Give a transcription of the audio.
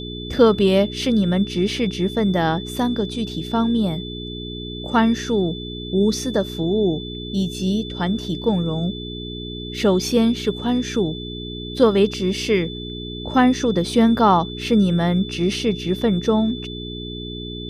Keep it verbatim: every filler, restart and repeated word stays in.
特别是你们执事职分的三个具体方面：宽恕、无私的服务以及团体共荣。首先是宽恕。作为执事，宽恕的宣告是你们执事职分中